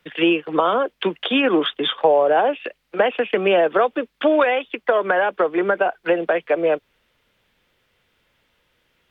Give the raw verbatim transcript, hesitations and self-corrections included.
δείγμα του κύρους της χώρας μέσα σε μια Ευρώπη που έχει τρομερά προβλήματα, δεν υπάρχει καμία